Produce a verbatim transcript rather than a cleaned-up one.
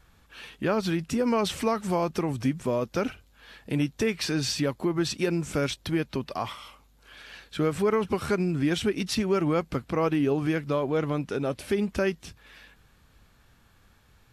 Ja, so die tema is vlakwater of diepwater, en die teks is Jakobus een vers twee tot agt. So voor ons begin, weer so ietsie oor hoop, ek praat die heel week daaroor, want in adventtyd